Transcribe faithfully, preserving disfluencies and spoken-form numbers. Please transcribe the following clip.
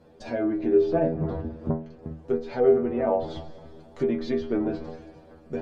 how we could ascend, but how everybody else could exist when there's